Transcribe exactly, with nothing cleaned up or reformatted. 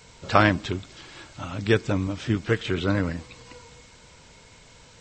time to uh, get them a few pictures anyway.